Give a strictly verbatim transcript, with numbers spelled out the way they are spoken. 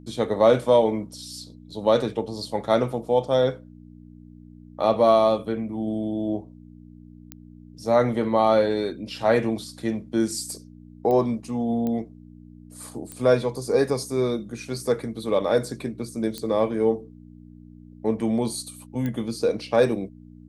sicher Gewalt war und so weiter. Ich glaube, das ist von keinem von Vorteil. Aber wenn du, sagen wir mal, ein Scheidungskind bist und du vielleicht auch das älteste Geschwisterkind bist oder ein Einzelkind bist in dem Szenario und du musst früh gewisse Entscheidungen